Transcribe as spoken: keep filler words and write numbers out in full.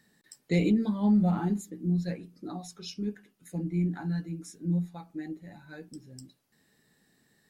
Der Innenraum war einst mit Mosaiken ausgeschmückt, von denen allerdings nur Fragmente erhalten sind.